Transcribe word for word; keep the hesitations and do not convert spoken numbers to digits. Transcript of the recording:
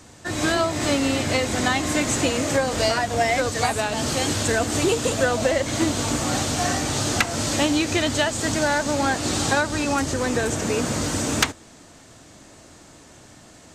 Drill thingy is a nine sixteen drill bit. By the way, drill, my bad. Drill thingy. Drill bit. And you can adjust it to however want, however you want your windows to be.